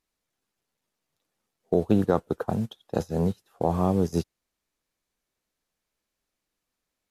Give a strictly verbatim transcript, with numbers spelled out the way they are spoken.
Hori gab bekannt, dass er nicht vorhabe, sich